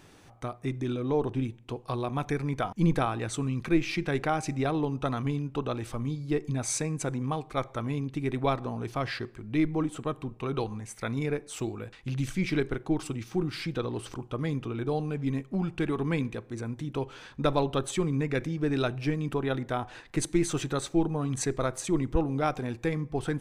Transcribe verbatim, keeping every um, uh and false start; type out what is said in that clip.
e del loro diritto alla maternità. In Italia sono in crescita i casi di allontanamento dalle famiglie in assenza di maltrattamenti che riguardano le fasce più deboli, soprattutto le donne straniere sole. Il difficile percorso di fuoriuscita dallo sfruttamento delle donne viene ulteriormente appesantito da valutazioni negative della genitorialità che spesso si trasformano in separazioni prolungate nel tempo senza